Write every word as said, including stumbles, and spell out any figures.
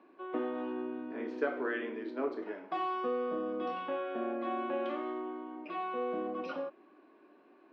And he's separating these notes again.